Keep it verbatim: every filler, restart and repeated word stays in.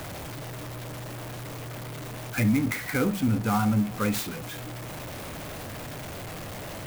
A mink coat and a diamond bracelet.